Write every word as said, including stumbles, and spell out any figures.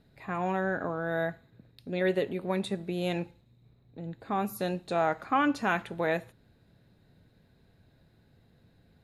counter or mirror that you're going to be in in constant uh, contact with.